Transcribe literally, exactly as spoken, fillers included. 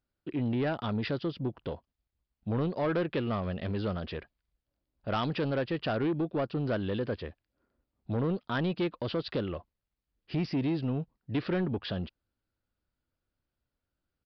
India आमिशाचोच book तो, म्हणून order केल्लो हांवें एमेझॉनाचेर. रामचंद्राचे चारूय बूक वाचून जाल्लेले ताचे, म्हणून आनीक एक असोच केल्लो. ही सिरीज न्हू डिफरंट बुक्सांची.